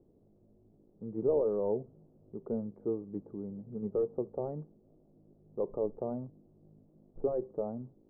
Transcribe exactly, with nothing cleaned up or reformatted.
In the lower row, you can choose between universal time, local time, flight time,